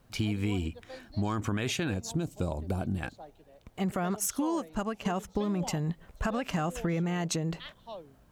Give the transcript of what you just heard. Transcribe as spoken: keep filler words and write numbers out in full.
T V. More information at smithville dot net. And from School of Public Health Bloomington, Public Health Reimagined.